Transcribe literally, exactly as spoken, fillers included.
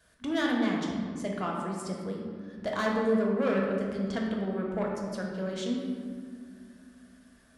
"Do not imagine," said Godfrey stiffly, "that I believe a word of the contemptible reports in circulation."